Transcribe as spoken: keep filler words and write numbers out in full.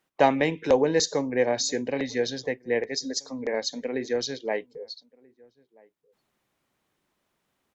També inclouen les congregacions religioses de clergues i les congregacions religioses laiques.